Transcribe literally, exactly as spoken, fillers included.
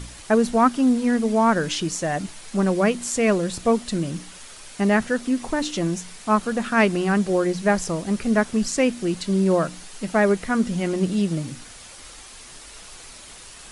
"I was walking near the water," she said, "when a white sailor spoke to me, and after a few questions offered to hide me on board his vessel and conduct me safely to New York if I would come to him in the evening."